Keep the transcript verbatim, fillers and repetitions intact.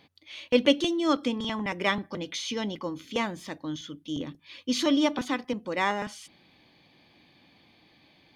El pequeño tenía una gran conexión y confianza con su tía y solía pasar temporadas